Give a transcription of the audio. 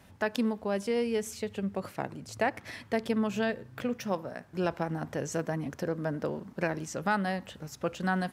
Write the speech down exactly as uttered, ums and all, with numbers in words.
W takim układzie jest się czym pochwalić, tak? Takie może kluczowe dla Pana te zadania, które będą realizowane czy rozpoczynane